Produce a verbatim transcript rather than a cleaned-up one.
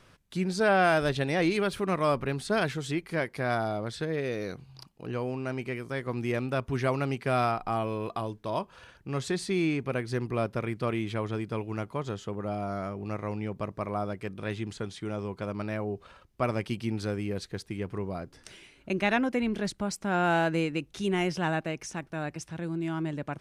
quinze de gener, ahir vas fer una roda de premsa, això sí, que, que va ser allò una miqueta, com diem, de pujar una mica al, al to. No sé si, per exemple, Territori ja us ha dit alguna cosa sobre una reunió per parlar d'aquest règim sancionador que demaneu per d'aquí quinze dies que estigui aprovat. Encara no tenim resposta de, de quina és la data exacta d'aquesta reunió amb el Departament